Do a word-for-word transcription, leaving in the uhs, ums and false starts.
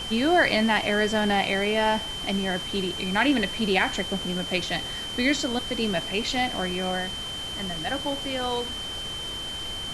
you are in that Arizona area and you're a pedi you're not even a pediatric lymphedema patient, but you're just a lymphedema patient, or you're in the medical field,